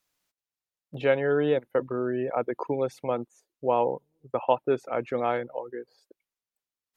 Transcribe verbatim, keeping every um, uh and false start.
January and February are the coolest months while the hottest are July and August.